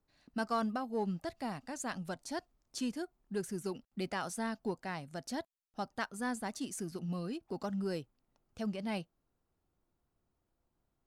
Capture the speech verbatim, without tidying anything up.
mà còn bao gồm tất cả các dạng vật chất, tri thức được sử dụng để tạo ra của cải vật chất hoặc tạo ra giá trị sử dụng mới của con người. Theo nghĩa này,